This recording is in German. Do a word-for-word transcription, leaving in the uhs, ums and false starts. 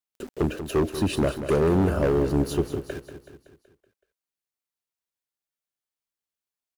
und zog sich nach Gelnhausen zurück.